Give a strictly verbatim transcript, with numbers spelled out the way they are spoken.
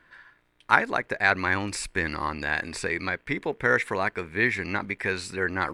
I'd like to add my own spin on that and say, my people perish for lack of vision, not because they're not